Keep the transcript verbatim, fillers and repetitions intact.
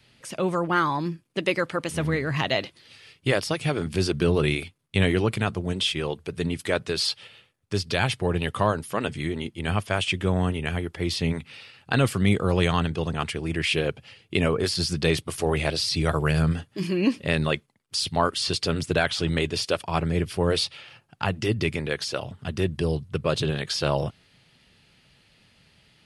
overwhelm the bigger purpose of where you're headed. Yeah, it's like having visibility. You know, you're looking out the windshield, but then you've got this this dashboard in your car in front of you, and you, you know how fast you're going, you know how you're pacing. I know for me early on in building EntreLeadership, you know, this is the days before we had a C R M mm-hmm. and like smart systems that actually made this stuff automated for us. I did dig into Excel. I did build the budget in Excel.